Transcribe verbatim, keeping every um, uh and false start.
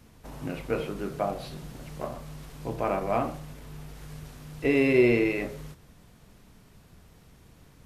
une espèce de passe, n'est-ce pas, auparavant. Et